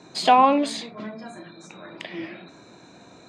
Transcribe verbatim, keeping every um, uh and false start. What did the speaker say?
songs.